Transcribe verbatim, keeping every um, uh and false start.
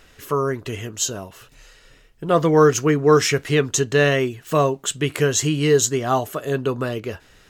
referring to himself. In other words, we worship him today, folks, because he is the Alpha and Omega.